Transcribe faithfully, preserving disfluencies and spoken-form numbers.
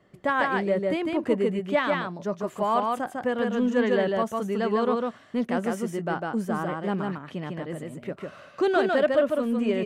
il tempo che dedichiamo gioco forza per raggiungere il posto di lavoro nel caso si debba usare la macchina, per esempio. Con noi per approfondire